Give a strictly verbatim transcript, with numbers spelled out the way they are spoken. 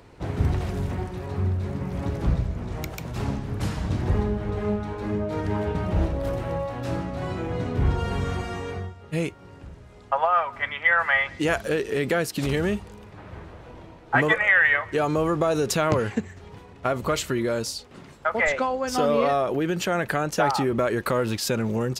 Hey. Hello, can you hear me? Yeah, hey, hey guys, can you hear me? I'm I can hear you. Yeah, I'm over by the tower. I have a question for you guys. Okay. What's going so, on here? So, uh, we've been trying to contact Stop. you about your car's extended warranty.